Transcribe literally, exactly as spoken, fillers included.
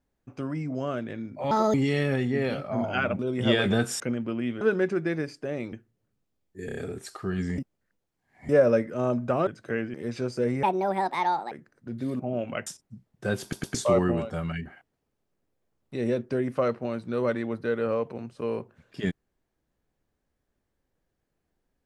three one and oh yeah, yeah. Um, Adam literally had, yeah, like, that's couldn't believe it. Mitchell did his thing. Yeah, that's crazy. Yeah, like um, Don, it's crazy. It's just that he had no help at all. Like the dude at home, like that's the story with them. Like, yeah, he had thirty-five points. Nobody was there to help him. So. Can't